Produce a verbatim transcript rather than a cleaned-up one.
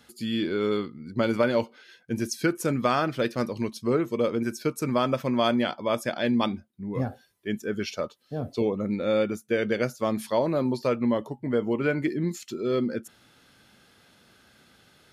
Die, äh, ich meine, es waren ja auch, wenn es jetzt vierzehn waren, vielleicht waren es auch nur zwölf, oder wenn es jetzt vierzehn waren, davon waren ja, war es ja ein Mann nur, ja. den es erwischt hat. Ja. So, und dann äh, das, der, der Rest waren Frauen, dann musst du halt nur mal gucken, wer wurde denn geimpft. Ähm,